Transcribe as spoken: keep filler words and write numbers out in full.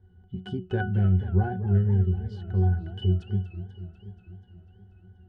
You keep that bag right where it is, Calliope Catesby.